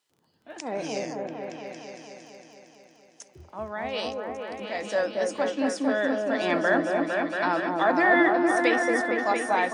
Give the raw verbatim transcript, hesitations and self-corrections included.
Okay. Yeah. All right. Okay, so this question is for, for Amber. Um, are there spaces for plus size